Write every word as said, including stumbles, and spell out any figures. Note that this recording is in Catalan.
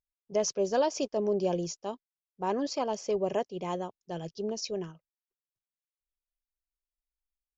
Després de la cita mundialista, va anunciar la seua retirada de l'equip nacional.